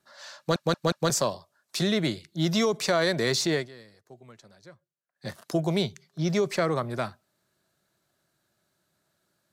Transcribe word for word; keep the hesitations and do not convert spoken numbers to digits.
먼저 빌립이 이디오피아의 내시에게 복음을 전하죠. 네, 복음이 이디오피아로 갑니다.